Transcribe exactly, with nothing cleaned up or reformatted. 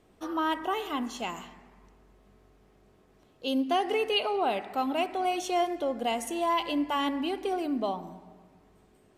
Ahmad Raihansyah. Integrity Award, congratulations to Gracia Intan Beauty Limbong.